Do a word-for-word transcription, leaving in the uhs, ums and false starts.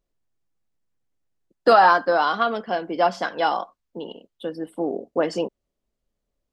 对啊，对啊，他们可能比较想要你就是付微信